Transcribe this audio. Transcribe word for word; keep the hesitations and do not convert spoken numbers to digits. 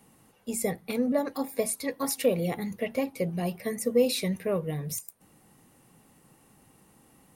is an emblem of Western Australia and protected by conservation programs.